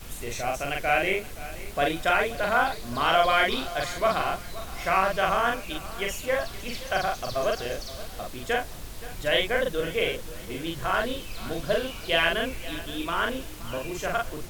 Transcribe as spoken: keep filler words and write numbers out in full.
अस्य शासनकाले परिचायितः मारवाड़ी अश्वः शाहजहान् इत्यस्य इष्टः अभवत्, अपि च जयगढ़ दुर्गे विविधानि मुघल् क्यानन् इतीमानि बहुशः